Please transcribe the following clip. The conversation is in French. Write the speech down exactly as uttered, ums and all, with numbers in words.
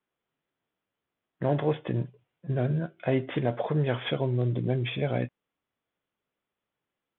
L'androsténone a été la première phéromone de mammifère à être découverte.